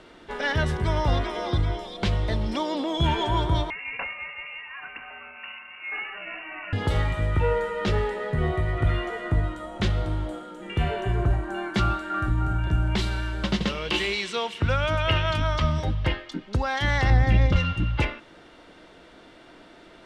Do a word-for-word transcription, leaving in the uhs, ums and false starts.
That's gone and no more. The days of love, when